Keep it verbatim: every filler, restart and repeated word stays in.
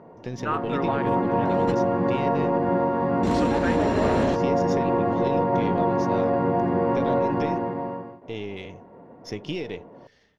potencial de política, pero en realidad lo que se tiene si ese es el modelo que vamos a que realmente eh, se quiere.